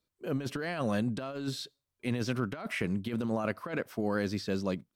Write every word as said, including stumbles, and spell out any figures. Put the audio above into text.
uh, Mister Allen does, in his introduction, give them a lot of credit for, as he says, like